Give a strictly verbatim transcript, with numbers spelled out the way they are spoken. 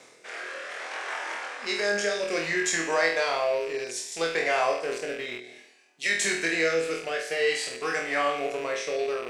Evangelical YouTube right now is flipping out. There's going to be YouTube videos with my face and Brigham Young over my shoulder